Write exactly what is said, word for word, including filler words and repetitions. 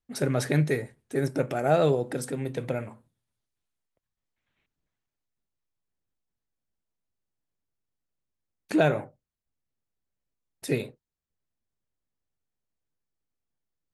Ser más gente. ¿Tienes preparado o crees que es muy temprano? Claro, sí.